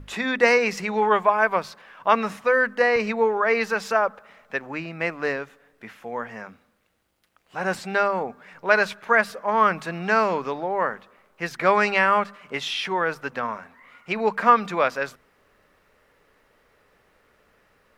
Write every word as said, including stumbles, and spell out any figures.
Two days he will revive us. On the third day he will raise us up, that we may live before him. Let us know, let us press on to know the Lord. His going out is sure as the dawn. He will come to us as